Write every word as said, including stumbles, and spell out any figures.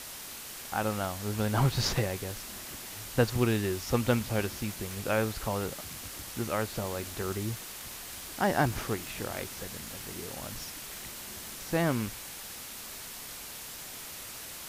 I don't know. There's really not much to say, I guess. That's what it is. Sometimes it's hard to see things. I always call it this art style like dirty. I, I'm pretty sure I said it in the video once. Sam